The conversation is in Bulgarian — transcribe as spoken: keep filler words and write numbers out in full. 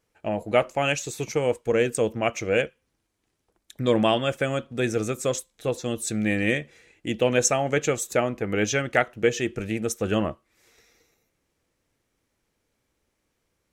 Ама когато това нещо се случва в поредица от мачове, нормално е феновете да изразят собственото си мнение и то не само вече в социалните мрежи, ами както беше и преди на стадиона.